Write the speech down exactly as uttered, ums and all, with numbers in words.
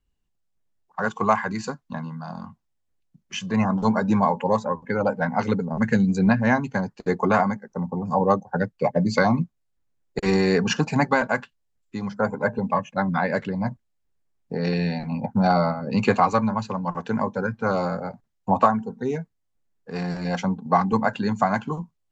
حاجات كلها حديثه يعني، ما مش الدنيا عندهم قديمه او تراث او كده، لا يعني اغلب الاماكن اللي نزلناها يعني كانت كلها اماكن، كانوا كلها اوراق وحاجات حديثه يعني. إيه مشكلتي هناك بقى الاكل، في مشكله في الاكل، ما تعرفش تعمل معاه اكل هناك. إيه يعني احنا يمكن اتعذبنا مثلا مرتين او ثلاثه في مطاعم تركيه، إيه عشان بقى عندهم اكل ينفع ناكله،